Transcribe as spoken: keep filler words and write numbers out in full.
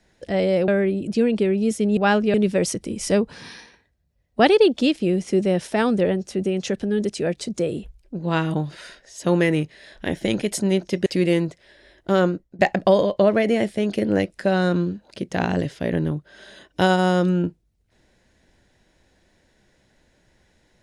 uh, during your years in while you're university. So what did it give you to the founder and to the entrepreneur that you are today? Wow, so many. I think it's neat to be a student. Um, already, I think in like um, Kita Aleph, I don't know. Um,